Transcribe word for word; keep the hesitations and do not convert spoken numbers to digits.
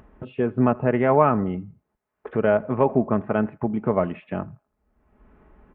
się z materiałami, które wokół konferencji publikowaliście?